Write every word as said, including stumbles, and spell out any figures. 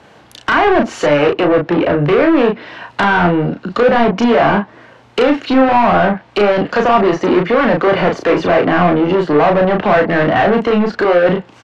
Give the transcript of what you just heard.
I would say it would be a very um, good idea if you are in, because obviously if you're in a good headspace right now and you're just loving your partner and everything's good,